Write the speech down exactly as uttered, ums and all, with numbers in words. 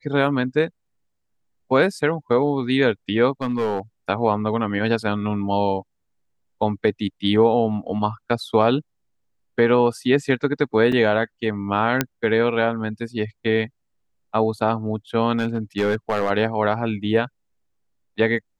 que realmente puede ser un juego divertido cuando estás jugando con amigos, ya sea en un modo competitivo o, o más casual, pero sí es cierto que te puede llegar a quemar, creo realmente, si es que abusabas mucho en el sentido de jugar varias horas al día, ya que